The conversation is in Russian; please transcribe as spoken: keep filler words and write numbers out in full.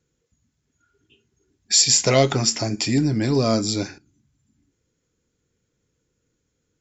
сестра константина меладзе